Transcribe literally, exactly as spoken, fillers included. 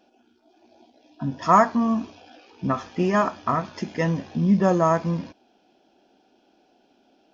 An Tagen nach derartigen Niederlagen